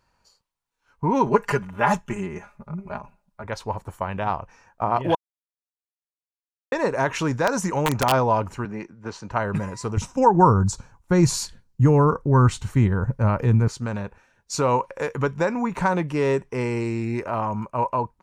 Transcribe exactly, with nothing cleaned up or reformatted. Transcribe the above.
Ooh, what could that be? Uh, well, I guess we'll have to find out. Uh, yeah. Well, in it, actually, that is the only dialogue through the this entire minute. So there's four words: face your worst fear uh, in this minute. So, but then we kind of get a um a, a